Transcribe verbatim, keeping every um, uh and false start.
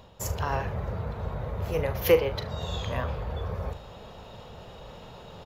uh, you know, fitted now.